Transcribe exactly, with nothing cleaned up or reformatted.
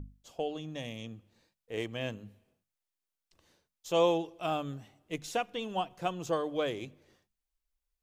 holy name, amen. So, um, accepting what comes our way